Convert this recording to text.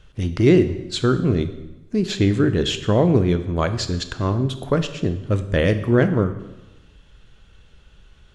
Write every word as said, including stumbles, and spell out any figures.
They did, certainly. They savored as strongly of mice as Tom's question of bad grammar.